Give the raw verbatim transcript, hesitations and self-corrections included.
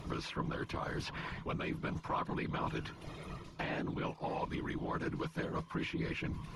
from their tires when they've been properly mounted, and we'll all be rewarded with their appreciation.